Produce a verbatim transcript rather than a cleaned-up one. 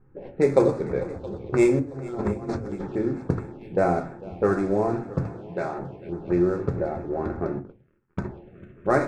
Take a look at this. King twenty-two dot thirty-one dot zero dot one hundred. Right?